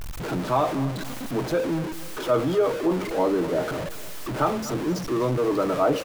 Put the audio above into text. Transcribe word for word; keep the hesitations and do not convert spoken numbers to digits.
Kantaten, Motetten, Klavier- und Orgelwerke. Bekannt sind insbesondere seine reichen